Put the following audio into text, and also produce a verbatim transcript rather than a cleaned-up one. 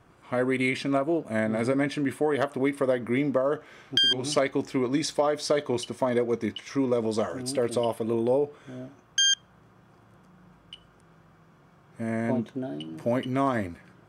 high radiation level, and as I mentioned before, you have to wait for that green bar to go mm-hmm. cycle through at least five cycles to find out what the true levels are. It starts okay. off a little low. Yeah. And zero point nine.